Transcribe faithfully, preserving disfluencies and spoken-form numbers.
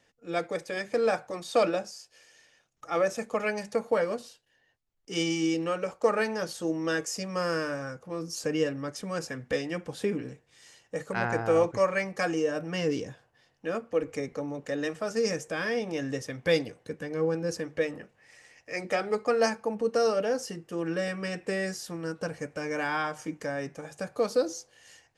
La cuestión es que las consolas a veces corren estos juegos y no los corren a su máxima, ¿cómo sería? El máximo desempeño posible. Es como que Ah, todo ok. corre en calidad media, ¿no? Porque como que el énfasis está en el desempeño, que tenga buen desempeño. En cambio, con las computadoras, si tú le metes una tarjeta gráfica y todas estas cosas,